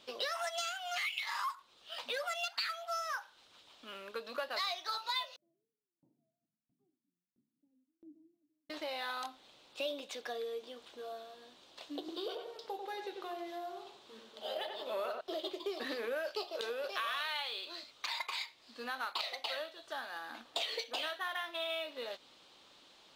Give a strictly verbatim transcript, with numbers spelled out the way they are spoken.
이거 내 이거 내 방구. 음, 이거 누가 다? 나 이거 빨리 주세요. 생일 축하해요. 뽀뽀해줄 거예요. 아이, 누나가 아까 뽀뽀해줬잖아. 누나 사랑해. 그래.